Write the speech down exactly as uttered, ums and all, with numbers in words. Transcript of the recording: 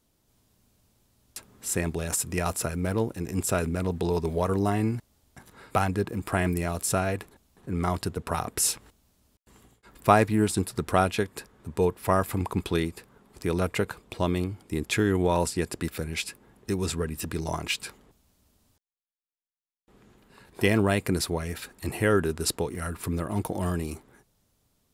Sandblasted the outside metal and inside metal below the water line, bonded and primed the outside, and mounted the props. Five years into the project, the boat far from complete, with the electric, plumbing, the interior walls yet to be finished, it was ready to be launched. Dan Reich and his wife inherited this boatyard from their Uncle Ernie,